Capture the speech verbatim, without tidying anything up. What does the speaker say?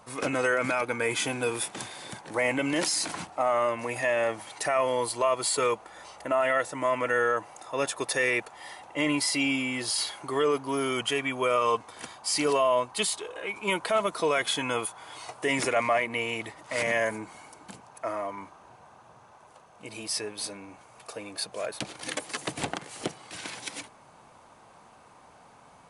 Another amalgamation of randomness. Um, we have towels, lava soap, an I R thermometer, electrical tape, N E Cs, Gorilla Glue, J B Weld, Seal All, just, you know, kind of a collection of things that I might need, and um, adhesives and cleaning supplies.